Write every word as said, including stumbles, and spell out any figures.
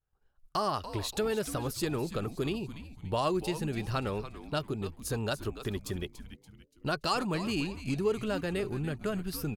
ఆ క్లిష్టమైన సమస్యను కనుక్కుని, బాగుచేసిన విధానం నాకు నిజంగా తృప్తినిచ్చింది. నా కారు మళ్ళీ ఇదివరకులాగానే ఉన్నట్టు అనిపిస్తుంది.